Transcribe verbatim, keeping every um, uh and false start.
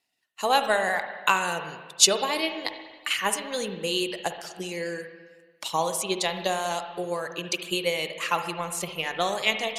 However, um, Joe Biden hasn't really made a clear policy agenda or indicated how he wants to handle anti